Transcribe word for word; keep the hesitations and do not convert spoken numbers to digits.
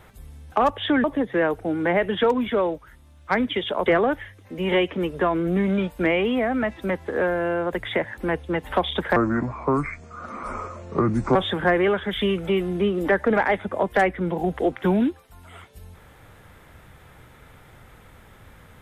Absoluut altijd welkom. We hebben sowieso handjes al zelf. Die reken ik dan nu niet mee, hè, met, met uh, wat ik zeg, met, met vaste vrijwilligers. Uh, die vaste vrijwilligers, die, die, die, daar kunnen we eigenlijk altijd een beroep op doen.